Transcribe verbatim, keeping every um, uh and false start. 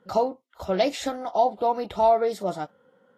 co collection of dormitories was a